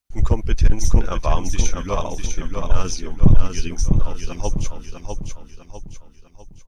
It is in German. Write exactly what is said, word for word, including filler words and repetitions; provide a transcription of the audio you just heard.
Kompetenzen erwarben die Schüler auf dem Gymnasium, die geringsten auf der Hauptschule.